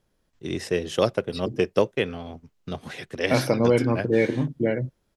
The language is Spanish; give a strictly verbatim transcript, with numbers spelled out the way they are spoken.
Y dice, yo hasta que no Sí. te toque no, no voy a creer, Hasta no no ver, te- no creer, ¿no? Claro.